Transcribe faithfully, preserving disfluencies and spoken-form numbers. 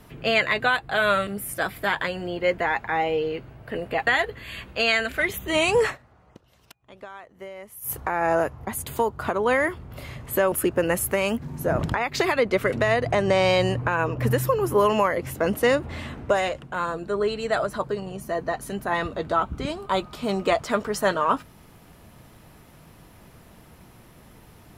And I got um, stuff that I needed that I couldn't get. And the first thing, I got this uh, restful cuddler. So sleep in this thing. So I actually had a different bed, and then um, because this one was a little more expensive, but um, the lady that was helping me said that since I'm adopting, I can get ten percent off.